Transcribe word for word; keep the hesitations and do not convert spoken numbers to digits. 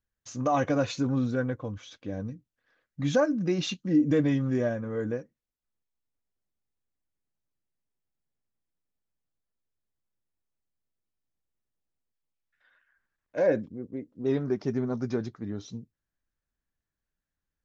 Aslında arkadaşlığımız üzerine konuştuk yani. Güzel, değişik bir deneyimdi yani böyle. Evet, b- b- benim de kedimin adı Cacık biliyorsun.